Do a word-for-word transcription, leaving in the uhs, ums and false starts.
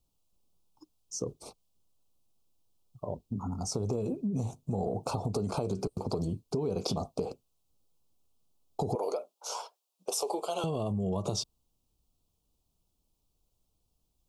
そう。まあ、それでね、もうか本当に帰るってことにどうやら決まって、心が。そこからはもう私